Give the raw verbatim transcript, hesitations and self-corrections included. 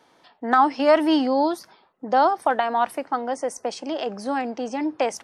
Now here we use the for dimorphic fungus especially exoantigen test.